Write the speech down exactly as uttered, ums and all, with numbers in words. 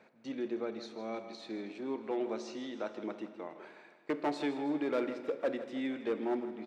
dit le débat du soir de ce jour, dont voici la thématique. Que pensez-vous de la liste additive des membres du